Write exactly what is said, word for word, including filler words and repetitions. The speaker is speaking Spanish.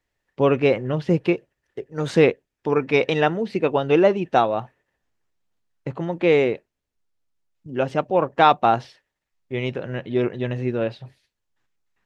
Porque no sé, es que, eh, no sé, porque en la música cuando él la editaba, es como que lo hacía por capas. Yo necesito, no, yo, yo necesito eso.